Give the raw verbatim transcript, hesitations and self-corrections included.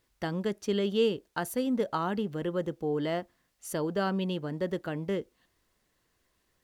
தங்கச் சிலையே அசைந்து ஆடி வருவது போல சௌதாமினி வந்தது கண்டு.